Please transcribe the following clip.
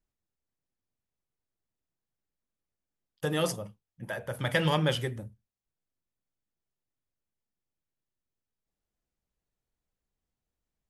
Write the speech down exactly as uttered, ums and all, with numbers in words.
تاني اصغر. انت انت في مكان مهمش جدا.